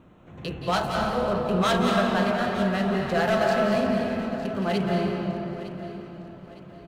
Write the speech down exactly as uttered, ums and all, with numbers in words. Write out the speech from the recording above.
एक बात सुनो और दिमाग में बैठा लेना कि मैं कोई जारा बशर नहीं कि तुम्हारी दुनिया